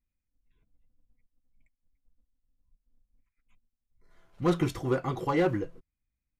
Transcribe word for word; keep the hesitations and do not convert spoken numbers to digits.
Moi, ce que je trouvais incroyable,